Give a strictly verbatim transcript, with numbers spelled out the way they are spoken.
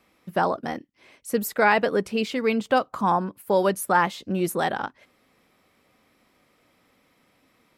development. Subscribe at letitiaringe.com forward slash newsletter.